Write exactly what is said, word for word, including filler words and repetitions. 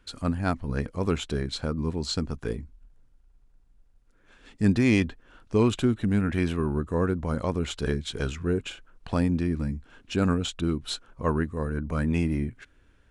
Unhappily, other states had little sympathy. Indeed, those two communities were regarded by other states as rich, plain-dealing, generous dupes are regarded by needy